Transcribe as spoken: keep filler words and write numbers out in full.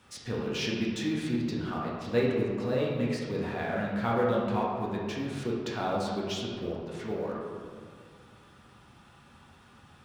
Pillars should be two feet in height, laid with clay mixed with hair and covered on top with the two-foot tiles which support the floor.